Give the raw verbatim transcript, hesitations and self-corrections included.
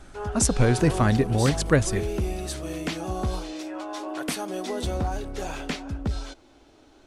I suppose they find it more expressive.